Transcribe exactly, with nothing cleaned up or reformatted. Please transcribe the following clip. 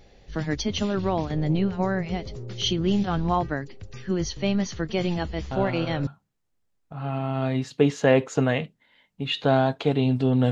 For her titular role in the new horror hit, she leaned on Wahlberg, who is famous for getting up at four a m A SpaceX, né, está querendo, né,